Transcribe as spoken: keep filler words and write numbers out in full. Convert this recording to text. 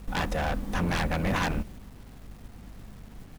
อาจจะทำงานกันไม่ทัน